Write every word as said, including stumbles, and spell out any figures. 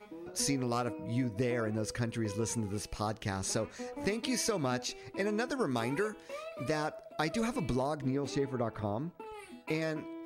seen a lot of you there in those countries listen to this podcast. So thank you so much. And another reminder that I do have a blog, neil schaefer dot com, and